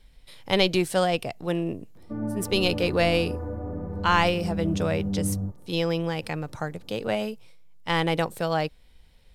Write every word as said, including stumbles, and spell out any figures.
And I do feel like when, since being at Gateway, I have enjoyed just feeling like I'm a part of Gateway, and I don't feel like